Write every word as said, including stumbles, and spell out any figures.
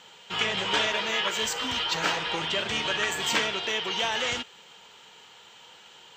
Que no muera me vas a escuchar, porque arriba desde el cielo te voy a alentar.